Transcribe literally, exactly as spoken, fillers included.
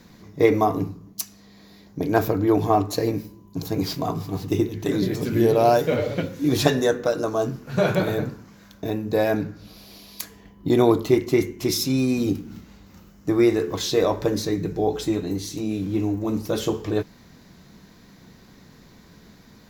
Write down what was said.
Hey Martin, McNiff a real hard time. I think it's Martin one day the things used to be alright. He was in there putting them in. Um, and um, you know, to, to to see the way that we're set up inside the box there and see, you know, one Thistle player